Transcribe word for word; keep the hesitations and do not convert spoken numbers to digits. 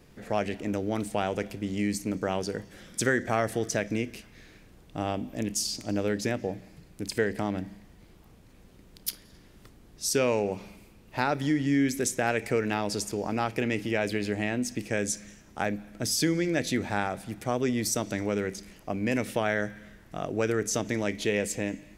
project into one file that can be used in the browser. It's a very powerful technique, um, and it's another example. It's very common. So, have you used a static code analysis tool? I'm not going to make you guys raise your hands because I'm assuming that you have. You probably used something, whether it's a minifier, uh, whether it's something like J S Hint,